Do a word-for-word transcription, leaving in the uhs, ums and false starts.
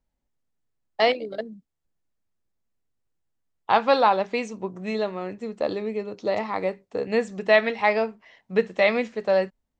ايوه، عارفه اللي على فيسبوك دي لما انتي بتقلبي كده تلاقي حاجات ناس بتعمل حاجه بتتعمل في